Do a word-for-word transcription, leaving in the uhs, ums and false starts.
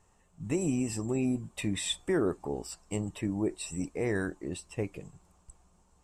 These lead to spiracles into which the air is taken.